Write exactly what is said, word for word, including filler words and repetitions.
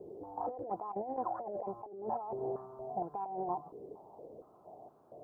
เลือดหมูแดงไม่มีความจำเป็นนะครับหมูแดงเนี่ย